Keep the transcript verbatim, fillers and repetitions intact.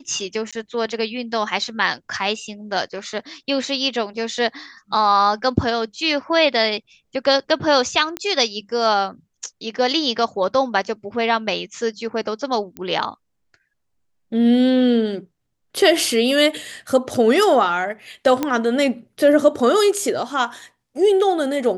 起就是做这个运动，还是蛮开心的，就是又是一种就是呃跟朋友聚会的，就跟跟朋友相聚的一个一个另一个活动吧，就不会让每一次聚会都这么无聊。嗯，确实，因为和朋友玩儿的话的那，就是和朋友一起的话，运动的那种